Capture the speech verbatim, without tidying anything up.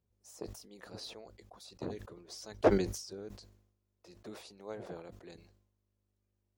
Cette immigration est considérée comme le cinquième exode des Dauphinois vers la plaine.